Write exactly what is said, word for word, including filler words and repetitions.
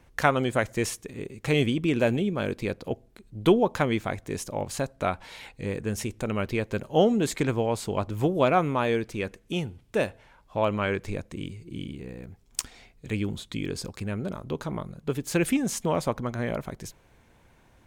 kan de ju faktiskt, kan ju vi bilda en ny majoritet, och då kan vi faktiskt avsätta eh, den sittande majoriteten om det skulle vara så att våran majoritet inte har majoritet i, i eh, regionstyrelse och i nämnderna. Då kan man, då, så det finns några saker man kan göra faktiskt.